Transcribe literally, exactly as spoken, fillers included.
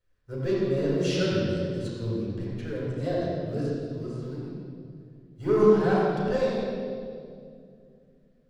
The big man shuddered at this gloomy picture and added listlessly, "You'll have to pay."